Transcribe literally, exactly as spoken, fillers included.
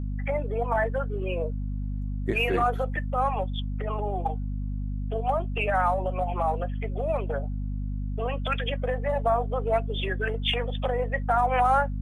render mais as linhas. Perfeito. E nós optamos pelo, por manter a aula normal na segunda, no intuito de preservar os duzentos dias letivos para evitar uma